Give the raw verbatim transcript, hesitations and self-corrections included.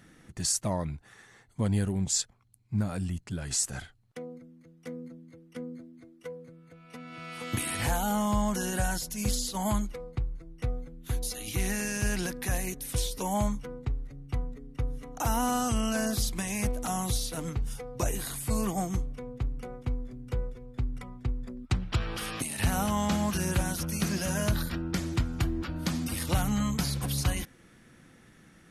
te staan wanneer ons na 'n lied luister. Helder as die son, sy heerlikheid verstom, alles met asem buig voor hom. Meer helder as die lig, die glans op sy